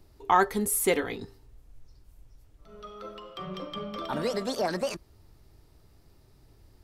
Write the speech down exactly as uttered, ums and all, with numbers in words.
are considering.